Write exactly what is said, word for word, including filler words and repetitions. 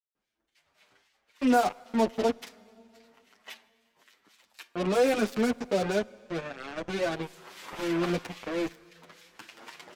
لا ما اتفرجت. والله انا سمعت تعليقات عادية يعني، يقول لك كويس.